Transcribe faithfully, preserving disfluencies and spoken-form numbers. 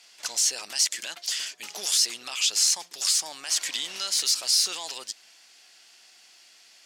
Cancer masculin, une course et une marche cent pour cent masculine, ce sera ce vendredi.